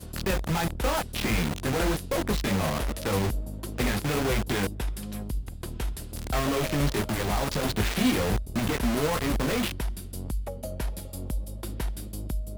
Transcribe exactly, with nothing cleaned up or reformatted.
that my thought changed and what I was focusing on. So, again, it's another way to our emotions. If we allow ourselves to feel, we get more information.